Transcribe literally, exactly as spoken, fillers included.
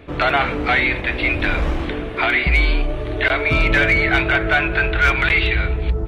Tanah air tercinta, hari ini kami dari Angkatan Tentera Malaysia